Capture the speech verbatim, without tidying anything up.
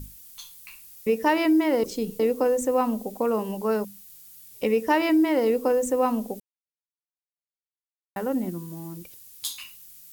Ebika by'emmere ki ebikozesebwa mu kukola omugoye? Ebika by'emmere ebikozesebwa mu kukola ne lumonde.